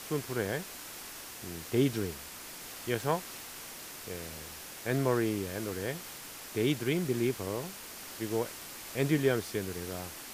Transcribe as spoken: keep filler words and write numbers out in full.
스푼풀의 데이드림, 이어서 예, 앤 머리의 노래 데이드림 빌리버, 그리고 앤디 윌리엄스의 노래가